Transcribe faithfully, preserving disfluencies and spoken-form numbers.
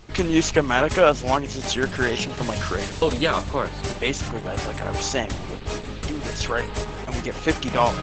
You can use Schematica as long as it's your creation from like Creator. Oh yeah, of course. Basically, guys, like I was saying, we do this right, and we get fifty dollars.